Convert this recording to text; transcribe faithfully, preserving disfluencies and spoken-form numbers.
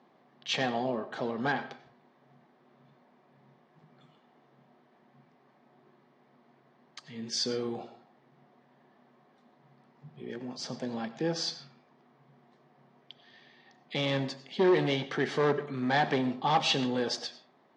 channel or color map. And so maybe I want something like this. And here in the preferred mapping option list,